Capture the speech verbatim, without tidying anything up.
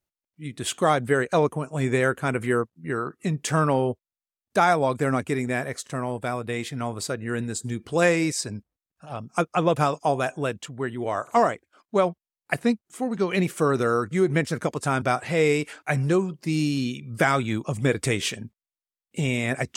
you described very eloquently there, kind of your your internal dialogue. They're not getting that external validation. All of a sudden, you're in this new place, and um, I, I love how all that led to where you are. All right. Well, I think before we go any further, you had mentioned a couple of times about, hey, I know the value of meditation, and I